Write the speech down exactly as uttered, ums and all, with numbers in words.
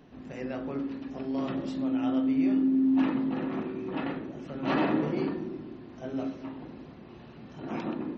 فإذا قلت الله اسم عربي فالمراد به اللفظ الأحد